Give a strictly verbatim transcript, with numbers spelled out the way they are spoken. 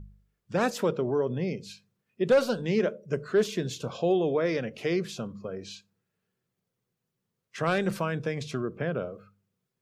That's what the world needs. It doesn't need the Christians to hole away in a cave someplace, trying to find things to repent of.